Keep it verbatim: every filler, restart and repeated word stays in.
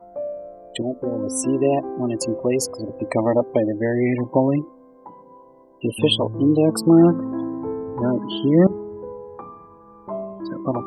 don't be able to see that when it's in place because it'll be covered up by the variator pulley. The official index mark right here. It's a little